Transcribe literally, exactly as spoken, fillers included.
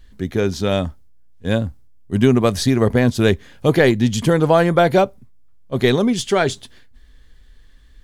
because, uh, yeah, we're doing it about the seat of our pants today. Okay, did you turn the volume back up? Okay, let me just try... St-